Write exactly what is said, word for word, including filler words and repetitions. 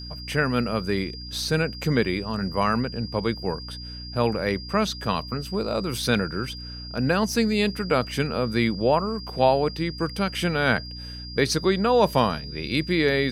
Chairman of the Senate Committee on Environment and Public Works, held a press conference with other senators announcing the introduction of the Water Quality Protection Act, basically nullifying the E P A's